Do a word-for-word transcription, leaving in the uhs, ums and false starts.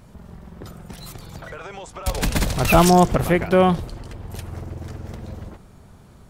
Perdemos Bravo. Matamos, perfecto.